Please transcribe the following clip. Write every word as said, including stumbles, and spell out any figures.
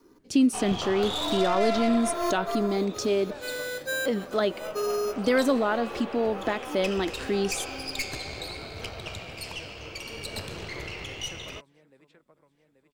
fifteenth century, theologians documented, like, there was a lot of people back then, like priests.